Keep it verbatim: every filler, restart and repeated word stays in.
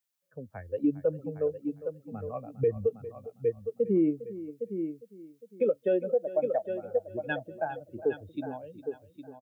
không phải là yên tâm không đâu, yên tâm mà nó là bền vững, bền vững. Thế thì thế thì cái luật chơi nó rất là quan trọng mà Việt Nam chúng ta thì tôi phải xin nói, tôi phải xin nói